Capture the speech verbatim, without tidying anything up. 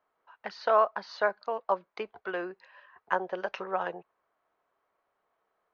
I saw a circle of deep blue and the little round